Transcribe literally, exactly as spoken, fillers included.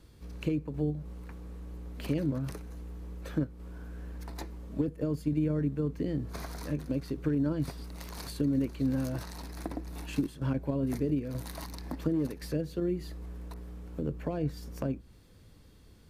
capable camera with L C D already built in. That makes it pretty nice, assuming it can uh, shoot some high quality video. Plenty of accessories for the price. It's like